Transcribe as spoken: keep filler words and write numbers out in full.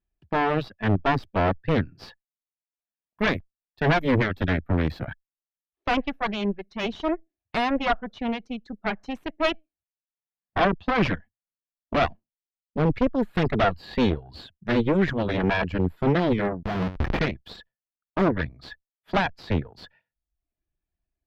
bars, and bus bar pins. Great to have you here today, Parisa. Thank you for the invitation and the opportunity to participate. Our pleasure. Well, when people think about seals, they usually imagine familiar round shapes, O-rings, flat seals.